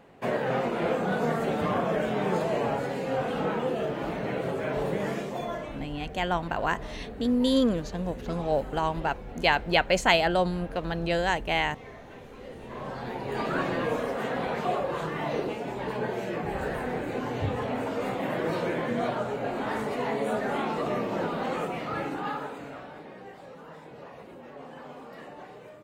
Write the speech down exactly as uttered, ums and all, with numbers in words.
แกลองแบบว่านิ่งๆสงบสงบลองแบบอย่าอย่าไปใส่อารมณ์กับมันเยอะอ่ะแก